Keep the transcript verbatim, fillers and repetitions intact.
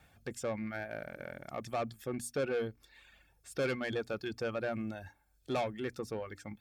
liksom, eh, att vi hade fått en större, större möjlighet att utöva den eh, lagligt och så liksom.